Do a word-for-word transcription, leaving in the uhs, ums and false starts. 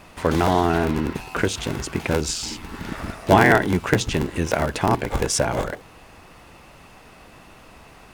for non-Christians, because why aren't you Christian is our topic this hour.